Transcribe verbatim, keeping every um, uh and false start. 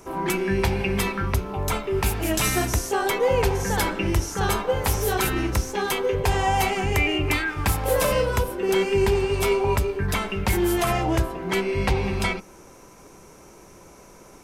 It's a sunny, sunny, sunny, sunny, sunny day. Play with me, play with me.